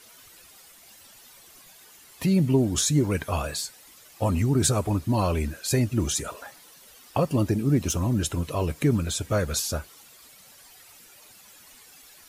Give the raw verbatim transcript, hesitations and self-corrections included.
Team Blue Sea Red Eyes on juuri saapunut maaliin Saint Lucialle. Atlantin ylitys on onnistunut alle kymmenessä päivässä.